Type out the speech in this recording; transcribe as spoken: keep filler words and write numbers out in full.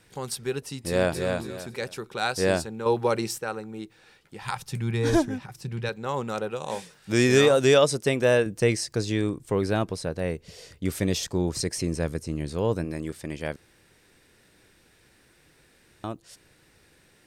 responsibility to yeah, to, yeah. to get your classes, yeah. and nobody's telling me you have to do this or you have to do that. No, not at all. Do you, do you, do you also think that it takes, because you, for example, said, hey, you finish school sixteen, seventeen years old, and then you finish out.